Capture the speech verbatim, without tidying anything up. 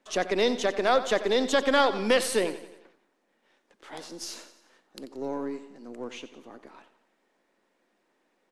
Checking in, checking out, checking in, checking out, missing the presence and the glory and the worship of our God.